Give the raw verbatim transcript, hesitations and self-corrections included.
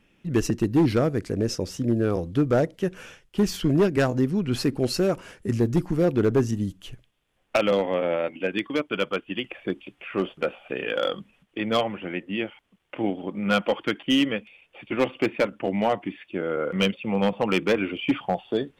Eh bien, c'était déjà avec la messe en si mineur de Bach. Quel souvenir gardez-vous de ces concerts et de la découverte de la basilique ? Alors, euh, la découverte de la basilique, c'est quelque chose d'assez euh, énorme, je vais dire, pour n'importe qui, mais c'est toujours spécial pour moi, puisque même si mon ensemble est belge, je suis français.